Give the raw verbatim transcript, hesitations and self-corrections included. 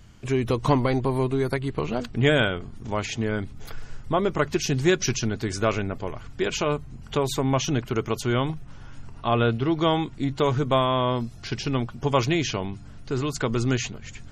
Czyli to kombajn powoduje taki pożar? Nie, właśnie mamy praktycznie dwie przyczyny tych zdarzeń na polach. Pierwsza to są maszyny, które pracują, ale drugą i to chyba przyczyną poważniejszą to jest ludzka bezmyślność.